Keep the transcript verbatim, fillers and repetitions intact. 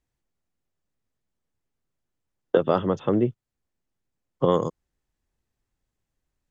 ده في احمد حمدي. اه.